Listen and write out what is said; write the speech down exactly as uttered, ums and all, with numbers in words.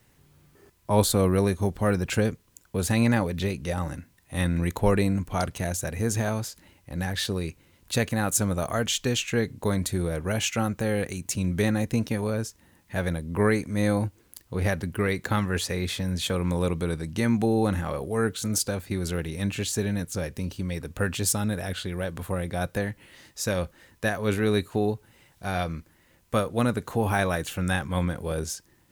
Also, a really cool part of the trip was hanging out with Jake Gallen and recording podcasts at his house and actually checking out some of the Arts District, going to a restaurant there, eighteen bin I think it was, having a great meal. We had the great conversations, showed him a little bit of the gimbal and how it works and stuff. He was already interested in it, so I think he made the purchase on it actually right before I got there. So that was really cool. Um, but one of the cool highlights from that moment was